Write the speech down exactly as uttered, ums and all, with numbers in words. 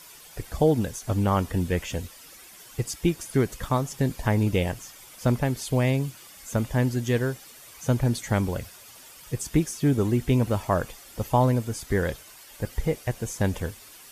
the coldness of non-conviction. It speaks through its constant tiny dance, sometimes swaying, sometimes a jitter, sometimes trembling. It speaks through the leaping of the heart, the falling of the spirit, the pit at the center,